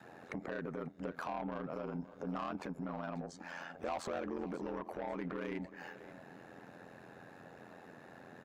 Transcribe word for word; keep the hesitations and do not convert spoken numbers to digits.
compared to the, the calmer, uh, the, the non-temperamental animals. They also had a little bit lower quality grade